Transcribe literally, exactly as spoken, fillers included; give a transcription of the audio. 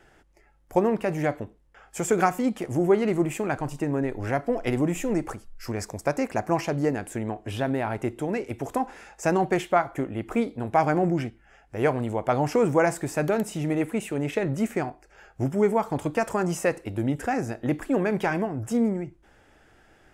Prenons le cas du Japon. Sur ce graphique, vous voyez l'évolution de la quantité de monnaie au Japon et l'évolution des prix. Je vous laisse constater que la planche à billets n'a absolument jamais arrêté de tourner et pourtant, ça n'empêche pas que les prix n'ont pas vraiment bougé. D'ailleurs, on n'y voit pas grand-chose, voilà ce que ça donne si je mets les prix sur une échelle différente. Vous pouvez voir qu'entre quatre-vingt-dix-sept et deux mille treize, les prix ont même carrément diminué.